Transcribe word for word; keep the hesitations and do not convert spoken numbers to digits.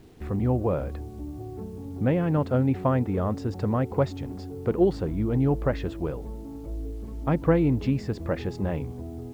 from your word. May I not only find the answers to my questions, but also you and your precious will. I pray in Jesus' precious name.